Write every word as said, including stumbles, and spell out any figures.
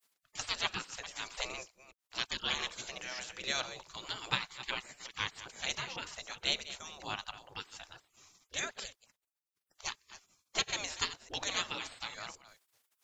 Kısaca bahsedeceğim. Senin zaten aynı düşündüğümüzü biliyorum ilk konuda ama belki karşısına karşısına neden bahsediyor? David Hume bu arada bu bahseder. Diyor ki ya tepemizde bugünü varsayıyorum.